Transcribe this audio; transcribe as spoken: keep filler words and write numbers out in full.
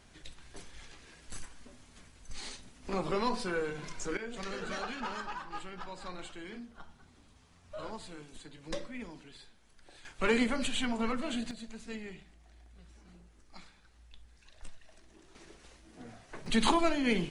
Non, vraiment, c'est... Vous savez, j'en avais besoin d'une, hein. J'ai jamais pensé en acheter une. Vraiment, c'est du bon cuir, en plus. Valérie, va me chercher mon revolver, j'ai tout de suite essayé. Merci. Tu trouves, Valérie?